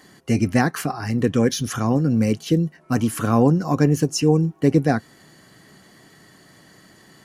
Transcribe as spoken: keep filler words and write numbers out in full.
Der Gewerkverein der deutschen Frauen und Mädchen war die Frauenorganisation der Gewerkschaften.